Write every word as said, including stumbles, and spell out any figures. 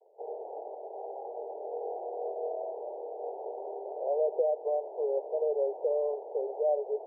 I'll let that run for a minute or so, so you got to get